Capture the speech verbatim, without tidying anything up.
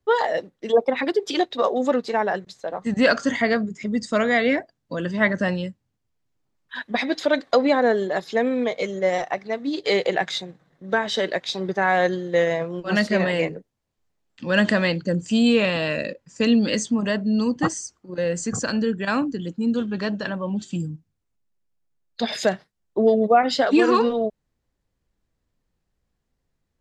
لكن الحاجات التقيلة بتبقى اوفر وتقيلة على قلبي الصراحة. دي اكتر حاجة بتحبي تتفرجي عليها ولا في حاجة تانية؟ بحب اتفرج قوي على الافلام الاجنبي، آه، الاكشن. بعشق الاكشن بتاع وانا الممثلين كمان. الاجانب. وانا كمان كان في آه، فيلم اسمه ريد نوتس و6 اندر جراوند، الاتنين دول بجد انا بموت فيهم. تحفة. وبعشق فيهم. برضو